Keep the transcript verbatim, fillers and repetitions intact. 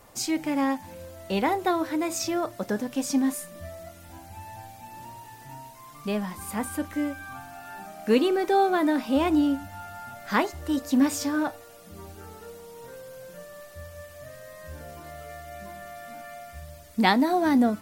集から選んだお話をお届けします。では早速、グリム童話の部屋に入っていきましょう。ななわの